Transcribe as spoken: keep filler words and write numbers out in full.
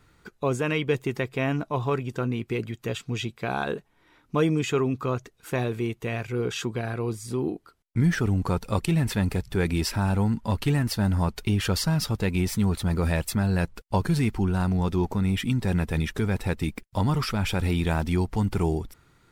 A zenei betéteken a Hargita Népi Együttes muzsikál. Mai műsorunkat felvételről sugározzuk. Műsorunkat a kilencvenkettő egész három, a kilencvenhat és a száz hat egész nyolc megahertz mellett a középhullámú adókon és interneten is követhetik a marosvásárhelyi rádió pont ro-t.